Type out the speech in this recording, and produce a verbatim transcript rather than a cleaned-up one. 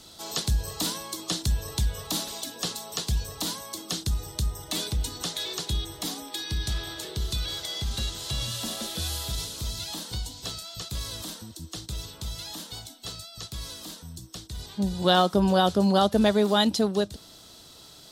Welcome, welcome, welcome, everyone, to Whip